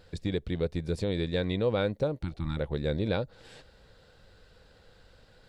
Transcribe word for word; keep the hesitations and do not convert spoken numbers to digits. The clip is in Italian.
stile privatizzazioni degli anni novanta, per tornare a quegli anni là.